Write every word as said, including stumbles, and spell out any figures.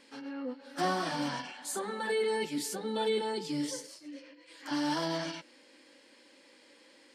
Ah, somebody to you, somebody to use. Ah.